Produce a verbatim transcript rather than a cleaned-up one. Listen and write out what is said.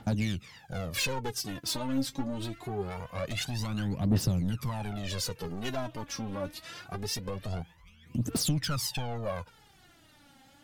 radi všeobecne slovenskú muziku a, a išli za ňou, aby sa netvárili, že sa to nedá počúvať, aby si bol toho súčasťou a